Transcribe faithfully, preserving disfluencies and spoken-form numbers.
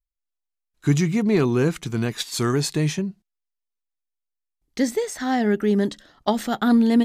Could you give me a lift to the next service station? Does this hire agreement offer unlimited